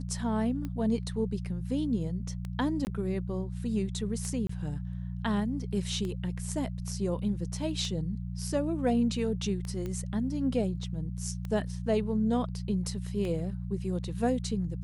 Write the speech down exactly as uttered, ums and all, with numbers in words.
time when it will be convenient and agreeable for you to receive her, and if she accepts your invitation, so arrange your duties and engagements that they will not interfere with your devoting the